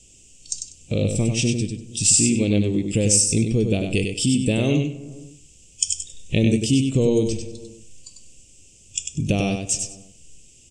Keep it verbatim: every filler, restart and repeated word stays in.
a function to, to see whenever we press input.get key down, and the key code dot